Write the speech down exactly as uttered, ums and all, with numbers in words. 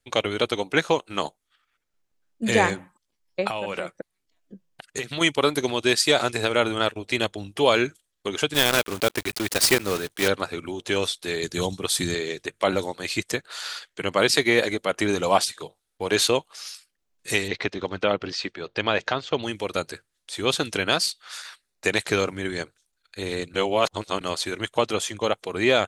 Un carbohidrato complejo, no. Eh, Ya, es Ahora, perfecto. es muy importante, como te decía, antes de hablar de una rutina puntual, porque yo tenía ganas de preguntarte qué estuviste haciendo de piernas, de glúteos, de, de hombros y de, de espalda, como me dijiste, pero me parece que hay que partir de lo básico. Por eso eh, es que te comentaba al principio, tema descanso, muy importante. Si vos entrenás, tenés que dormir bien. Eh, luego, no, no, no, si dormís cuatro o cinco horas por día,